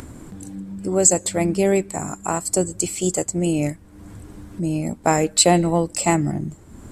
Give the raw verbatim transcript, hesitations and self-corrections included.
He was at Rangirippa after the defeat at Mere (Mere) by General Cameron.